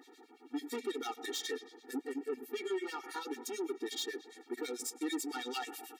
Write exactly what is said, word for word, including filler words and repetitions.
be thinking about this shit and, and, and figuring out how to deal with this shit, because it is my life.